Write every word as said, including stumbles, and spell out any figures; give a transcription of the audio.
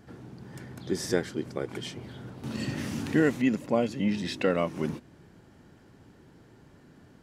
This is actually fly fishing. Here are a few of the flies that usually start off with.